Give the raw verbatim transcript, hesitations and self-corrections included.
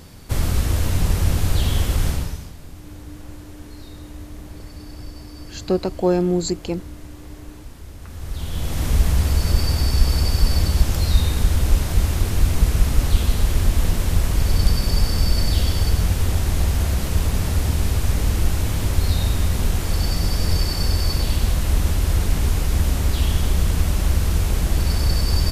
Что такое музыки?